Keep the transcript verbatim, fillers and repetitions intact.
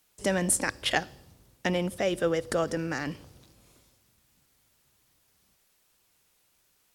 wisdom and stature, and in favour with God and man.